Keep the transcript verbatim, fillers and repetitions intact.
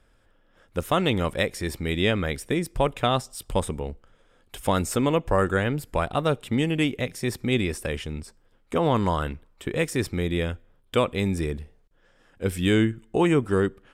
The funding of Access Media makes these podcasts possible. To find similar programs by other community access media stations, go online to access media dot n z. If you or your group